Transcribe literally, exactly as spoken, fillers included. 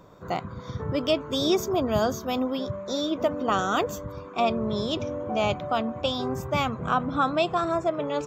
We get these minerals when we eat the plants and meat that contains them. अब हमें कहाँ से minerals